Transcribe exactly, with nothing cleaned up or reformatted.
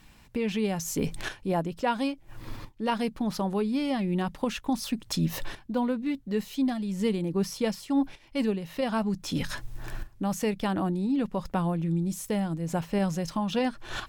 P G A C et a déclaré « La réponse envoyée a une approche constructive dans le but de finaliser les négociations et de les faire aboutir. » Nasser Kanani, le porte-parole du ministère des Affaires étrangères,